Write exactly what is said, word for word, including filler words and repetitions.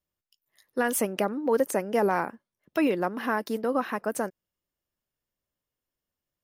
爛成咁冇得整架喇，不如諗下見到個客嗰陣